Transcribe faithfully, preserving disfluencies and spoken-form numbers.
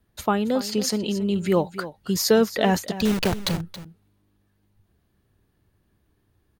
Final season in New York, he served as the team captain.